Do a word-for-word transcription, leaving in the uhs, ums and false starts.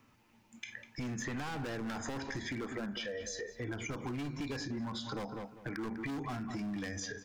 Ensenada era una forte filo-francese e la sua politica si dimostrò per lo più anti-inglese.